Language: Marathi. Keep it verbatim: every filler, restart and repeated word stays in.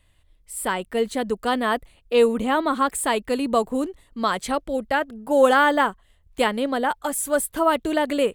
सायकलच्या दुकानात एवढ्या महाग सायकली बघून माझ्या पोटात गोळा आला. त्याने मला अस्वस्थ वाटू लागले.